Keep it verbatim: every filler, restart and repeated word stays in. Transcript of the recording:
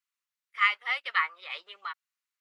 thay thế cho bạn như vậy, nhưng mà